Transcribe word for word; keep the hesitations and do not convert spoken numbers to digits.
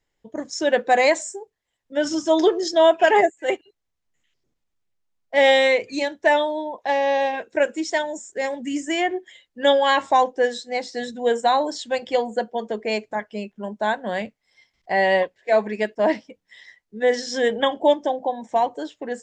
O professor aparece, mas os alunos não aparecem. Uh, e então, uh, pronto, isto é um, é um dizer, não há faltas nestas duas aulas, se bem que eles apontam quem é que está, quem é que não está, não é? Uh, porque é obrigatório, mas uh, não contam como faltas, por assim